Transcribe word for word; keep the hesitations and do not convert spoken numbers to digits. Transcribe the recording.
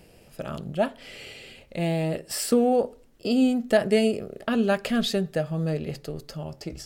för andra. Eh, så inte, det är, alla kanske inte har möjlighet att ta till